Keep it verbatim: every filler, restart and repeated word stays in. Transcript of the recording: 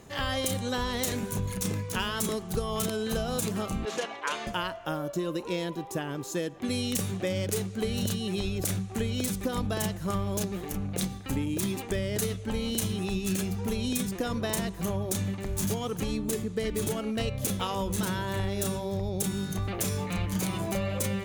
I ain't lying, I'm a gonna love you, huh? Said ah ah ah till the end of time. Said please, baby, please, please come back home. Please, baby, please, please come back home. Wanna be with you, baby, wanna make you all my own.